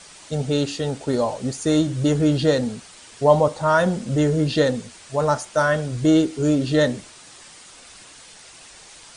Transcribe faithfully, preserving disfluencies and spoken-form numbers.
in Haitian Creole. You say Berigen. One more time, Berigen. One last time, Berigen.